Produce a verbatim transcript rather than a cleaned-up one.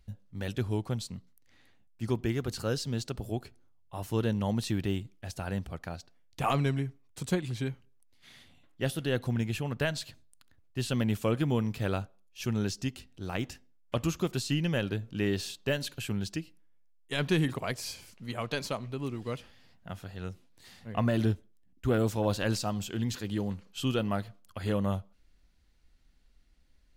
Malte Håkonsen. Vi går begge på tredje semester på R U C og har fået den normative idé at starte en podcast. Det har vi nemlig. Total kliché. Jeg studerer kommunikation og dansk. Det som man i folkemunden kalder journalistik light. Og du skulle efter sigende, Malte, læse dansk og journalistik. Jamen det er helt korrekt. Vi har jo dansk sammen, det ved du jo godt. Ja, for helvede. Okay. Og Malte, du er jo fra vores allesammens yndlingsregion, Syddanmark, og herunder